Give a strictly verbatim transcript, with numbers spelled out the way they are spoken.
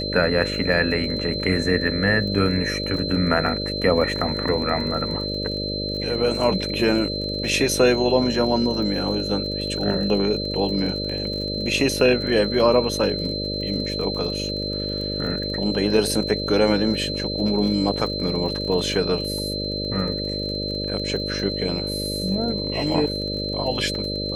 da yaş ilerleyince gezerime dönüştürdüm ben artık yavaştan programlarımı. Ya ben artık yani bir şey sahibi olamayacağım anladım ya, o yüzden hiç umurumda bile olmuyor. Yani bir şey sahibi ya, bir araba sahibiyim işte, o kadar. Evet. Onu da ilerisini pek göremediğim için çok umuruma takmıyorum artık bazı şeyler. Evet. Yapacak bir şey yok yani. Ya, ama işte alıştım.